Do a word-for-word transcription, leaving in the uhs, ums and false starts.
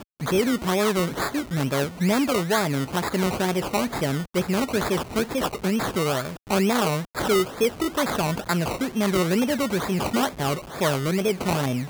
J D Power ranks Sleep Number number one in customer satisfaction with mattresses purchased in-store. And now, save fifty percent on the Sleep Number limited edition Smart Bed for a limited time.